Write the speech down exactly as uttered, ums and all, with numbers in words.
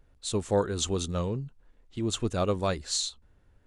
So far as was known, he was without a vice.